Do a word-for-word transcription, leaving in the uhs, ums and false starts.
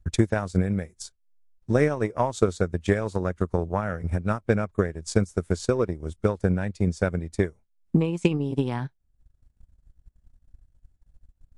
for two thousand inmates. Layali also said the jail's electrical wiring had not been upgraded since the facility was built in nineteen seventy-two. Nazi Media.